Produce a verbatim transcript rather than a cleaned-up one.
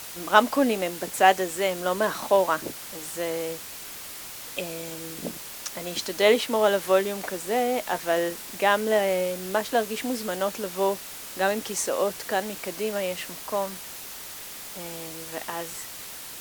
רמקולים הם בצד הזה, הם לא מאחורה, אז אני אשתדל לשמור על הווליום כזה, אבל גם ממש להרגיש מוזמנות לבוא, גם עם כיסאות כאן מקדימה יש מקום, ואז